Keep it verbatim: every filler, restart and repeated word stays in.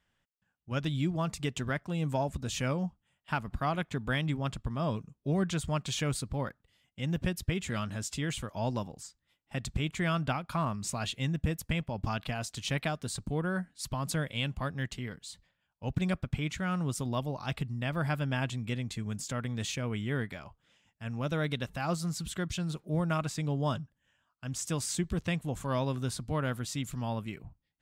Whether you want to get directly involved with the show, have a product or brand you want to promote, or just want to show support, In the Pits Patreon has tiers for all levels. Head to patreon.com slash In the Pits Paintball Podcast to check out the supporter, sponsor, and partner tiers. Opening up a Patreon was a level I could never have imagined getting to when starting this show a year ago. And whether I get a thousand subscriptions or not a single one, I'm still super thankful for all of the support I've received from all of you.